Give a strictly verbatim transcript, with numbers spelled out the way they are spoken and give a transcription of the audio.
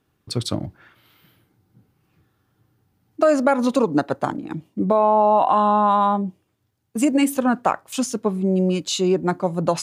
co chcą? To jest bardzo trudne pytanie, bo a, z jednej strony tak, wszyscy powinni mieć jednakowy dostęp